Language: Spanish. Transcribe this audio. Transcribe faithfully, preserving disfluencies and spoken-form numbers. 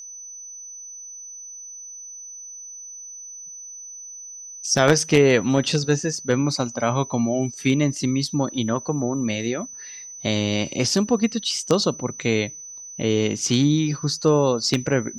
Sabes que muchas veces vemos al trabajo como un fin en sí mismo y no como un medio. Eh, es un poquito chistoso porque eh, sí, justo siempre